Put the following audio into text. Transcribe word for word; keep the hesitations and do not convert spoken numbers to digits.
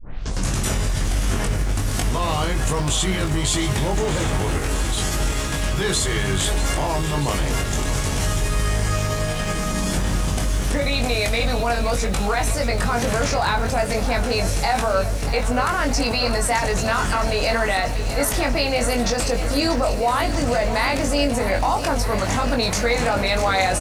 Live from C N B C Global Headquarters, this is On the Money. Good evening. It may be one of the most aggressive and controversial advertising campaigns ever. It's not on T V and this ad is not on the internet. This campaign is in just a few but widely read magazines, and it all comes from a company traded on the N Y S E.